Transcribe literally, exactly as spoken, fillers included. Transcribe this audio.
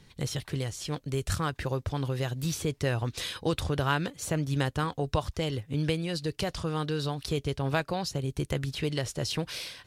La circulation des trains a pu reprendre vers dix-sept heures. Autre drame, samedi matin au Portel. Une baigneuse de quatre-vingt-deux ans qui était en vacances, elle était habituée de la station,